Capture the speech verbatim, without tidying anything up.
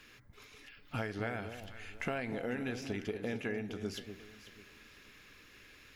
I laughed, trying earnestly to enter into the